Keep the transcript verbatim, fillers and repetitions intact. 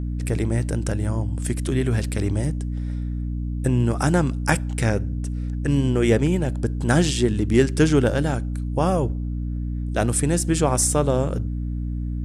الكلمات أنت اليوم فيك تقولي له هالكلمات، إنه أنا مأكد إنه يمينك بتنجي اللي بيلتجوا لإلك. واو، لأنه في ناس بيجوا على الصلاة